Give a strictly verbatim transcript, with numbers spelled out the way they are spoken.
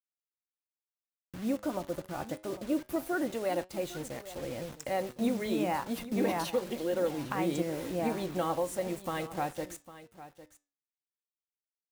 You come up with a project. You prefer to do adaptations, actually, and, and you read. Yeah. You, you yeah. actually literally read. I do, yeah. You read novels and you find projects. Find projects.